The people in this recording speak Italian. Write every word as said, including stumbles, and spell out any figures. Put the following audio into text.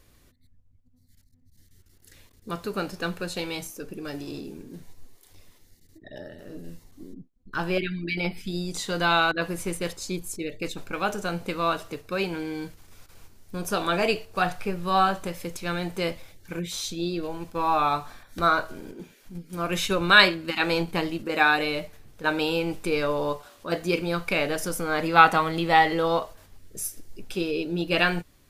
Ma tu quanto tempo ci hai messo prima di eh, avere un beneficio da, da questi esercizi? Perché ci ho provato tante volte, e poi non, non so, magari qualche volta effettivamente riuscivo un po' a, ma mm, non riuscivo mai veramente a liberare la mente o, o a dirmi ok, adesso sono arrivata a un livello s- che mi garantisce